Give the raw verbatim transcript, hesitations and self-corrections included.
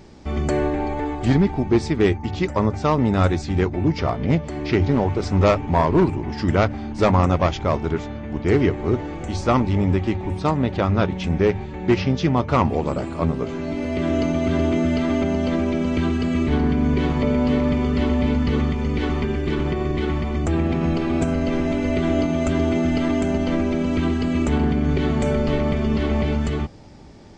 yirmi kubbesi ve iki anıtsal minaresiyle Ulu Cami, şehrin ortasında mağrur duruşuyla zamana baş kaldırır. Bu dev yapı, İslam dinindeki kutsal mekanlar içinde beşinci makam olarak anılır.